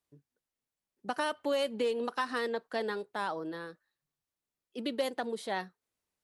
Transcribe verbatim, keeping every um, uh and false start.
Baka puwedeng makahanap ka ng tao na ibebenta mo siya.